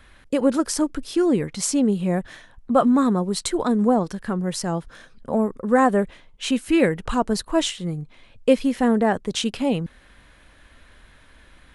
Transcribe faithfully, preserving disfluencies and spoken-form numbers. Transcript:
It would look so peculiar to see me here, but Mamma was too unwell to come herself, or rather, she feared Papa's questioning if he found out that she came.